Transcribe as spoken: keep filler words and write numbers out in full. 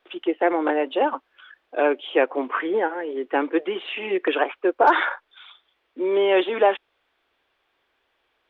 expliqué ça à mon manager, euh, qui a compris. Hein, il était un peu déçu que je reste pas. Mais euh, j'ai eu la